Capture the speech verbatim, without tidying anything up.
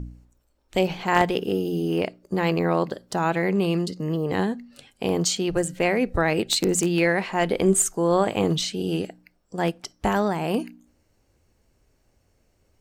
They had a nine-year-old daughter named Nina, and she was very bright. She was a year ahead in school, and she liked ballet.